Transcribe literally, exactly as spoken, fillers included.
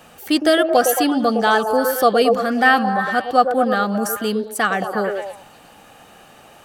फितर पश्चिम बङ्गालको सबैभन्दा महत्त्वपूर्ण मुस्लिम चाड हो।